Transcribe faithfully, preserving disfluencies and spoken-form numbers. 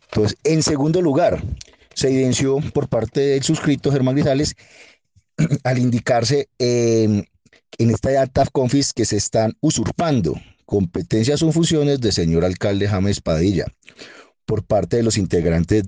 Entonces, en segundo lugar, se evidenció por parte del suscrito Germán Grisales al indicarse eh, en esta acta confis que se están usurpando competencias o funciones del señor alcalde James Padilla por parte de los integrantes